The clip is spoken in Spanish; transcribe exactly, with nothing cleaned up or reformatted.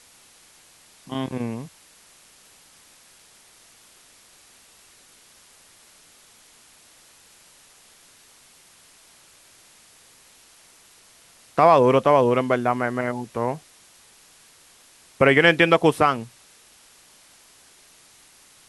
Ujú. Estaba duro, estaba duro, en verdad me, me gustó. Pero yo no entiendo a Kusan.